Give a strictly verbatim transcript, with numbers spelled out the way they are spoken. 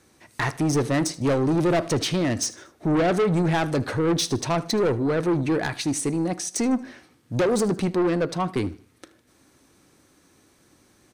At these events, you'll leave it up to chance. Whoever you have the courage to talk to or whoever you're actually sitting next to, those are the people who end up talking.